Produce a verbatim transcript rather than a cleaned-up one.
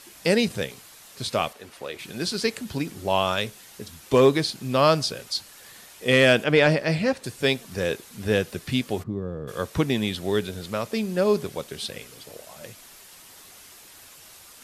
anything to stop inflation. This is a complete lie. It's bogus nonsense. And I mean, I, I have to think that that the people who are, are putting these words in his mouth, they know that what they're saying is a lie.